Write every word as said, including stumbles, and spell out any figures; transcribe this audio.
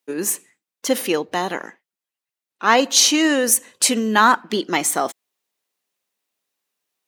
choose to feel better. I choose to not beat myself